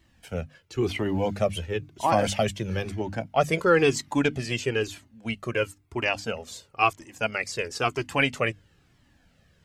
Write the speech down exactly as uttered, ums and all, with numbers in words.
for two or three World Cups ahead as far I, as hosting the Men's World Cup? I think we're in as good a position as we could have put ourselves, after, if that makes sense. After twenty twenty,